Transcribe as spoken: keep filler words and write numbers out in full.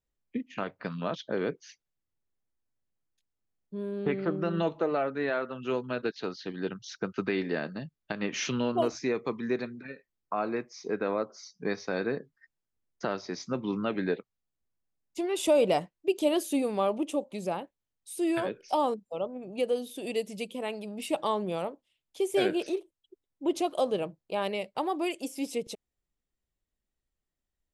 Üç hakkın var. Evet. Takıldığın Hmm, noktalarda yardımcı olmaya da çalışabilirim. Sıkıntı değil yani. Hani şunu nasıl yapabilirim de alet, edevat vesaire tavsiyesinde bulunabilirim. Şimdi şöyle, bir kere suyum var. Bu çok güzel. Suyu Evet. almıyorum ya da su üretecek herhangi bir şey almıyorum. Kesinlikle Evet. ilk bıçak alırım. Yani ama böyle İsviçre